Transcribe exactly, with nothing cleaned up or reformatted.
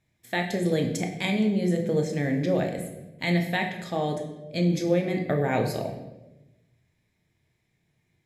Effect is linked to any music the listener enjoys, an effect called enjoyment arousal.